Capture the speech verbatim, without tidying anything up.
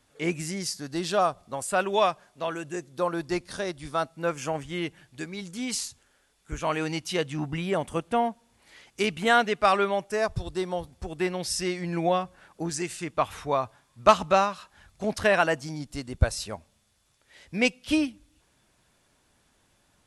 existe déjà dans sa loi, dans le, dans le décret du vingt-neuf janvier deux mille dix, que Jean Leonetti a dû oublier entre-temps, et bien des parlementaires pour, pour dénoncer une loi aux effets parfois barbares, contraires à la dignité des patients. Mais qui